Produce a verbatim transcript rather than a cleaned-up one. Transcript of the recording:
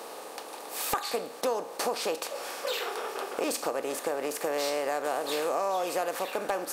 Fucking don't push it. He's covered, he's covered, he's covered. Oh, he's on a fucking bounce.